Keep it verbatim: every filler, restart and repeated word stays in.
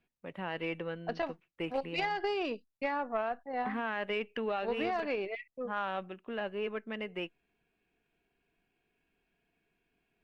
But हाँ, red one अच्छा, तो देख वो भी लिया। आ गई, क्या बात है यार। हाँ, रेड टू आ वो गई भी है आ बट। गई रेड टू। हाँ बिल्कुल आ गई है बट मैंने देख